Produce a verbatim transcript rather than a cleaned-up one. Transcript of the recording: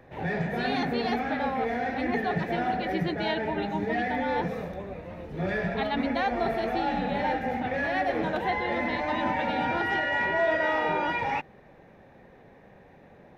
Sí, así es, pero en esta ocasión creo que sí sentía el público un poquito más a la mitad, no sé si eran sus familiares, no lo sé, tuvimos ahí también un pequeño roce, pero